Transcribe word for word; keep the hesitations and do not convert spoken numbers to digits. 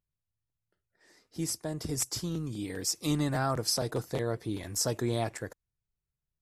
He spent his teen years in and out of psychotherapy and psychiatric